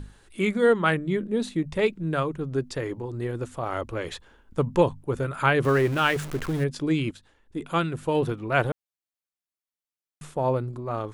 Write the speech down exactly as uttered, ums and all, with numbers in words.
Eager minuteness, you take note of the table near the fireplace, the book with an ivory knife between its leaves, the unfolded letter, fallen glove.